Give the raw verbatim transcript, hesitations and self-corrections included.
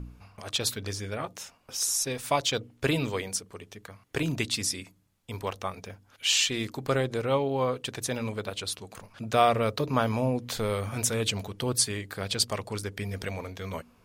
acestui deziderat se face prin voință politică, prin decizii importante. Și cu părere de rău, cetățenii nu ved acest lucru. Dar tot mai mult înțelegem cu toții că acest parcurs depinde în primul rând de noi.